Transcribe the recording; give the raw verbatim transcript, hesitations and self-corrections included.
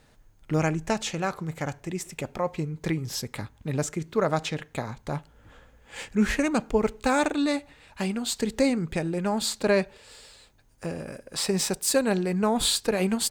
L'oralità ce l'ha come caratteristica propria intrinseca, nella scrittura va cercata, riusciremo a portarle ai nostri tempi, alle nostre eh, sensazioni, alle nostre, ai nostri